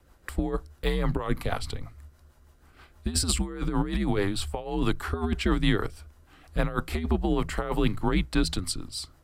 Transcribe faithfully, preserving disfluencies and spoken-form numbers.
for A M broadcasting. This is where the radio waves follow the curvature of the Earth and are capable of traveling great distances.